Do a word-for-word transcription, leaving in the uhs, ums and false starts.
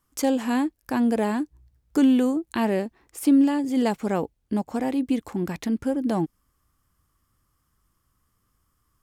चल्हा, कांगड़ा, कुल्लू आरो शिमला जिल्लाफोराव नखरारि बिरखं गाथोनफोर दं।